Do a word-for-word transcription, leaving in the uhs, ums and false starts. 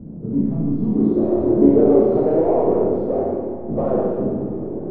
Become a superstar because of